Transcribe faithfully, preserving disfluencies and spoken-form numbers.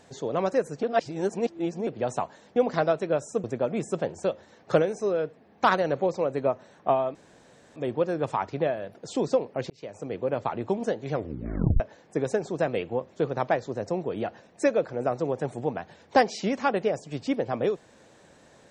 说，那么这次就按形成的率比较少，因为我们看到这个是不这个律师粉色，可能是大量的播送了这个呃美国的这个法庭的诉讼，而且显示美国的法律公正，就像这个胜诉在美国，最后他败诉在中国一样，这个可能让中国政府不满，但其他的电视剧基本上没有。